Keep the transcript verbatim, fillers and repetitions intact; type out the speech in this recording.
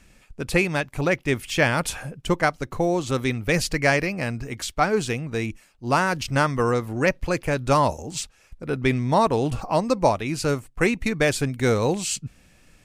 The team at Collective Shout took up the cause of investigating and exposing the large number of replica dolls that had been modelled on the bodies of prepubescent girls